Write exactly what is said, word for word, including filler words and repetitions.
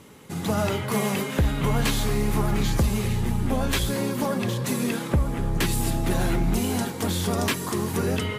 Балкон, больше его не жди, больше его не жди. Без тебя мир пошел кувырком.